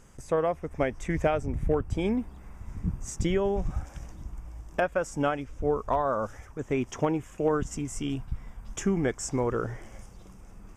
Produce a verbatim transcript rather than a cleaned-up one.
Start off with my two thousand fourteen Stihl F S ninety-four R with a twenty-four c c two mix motor.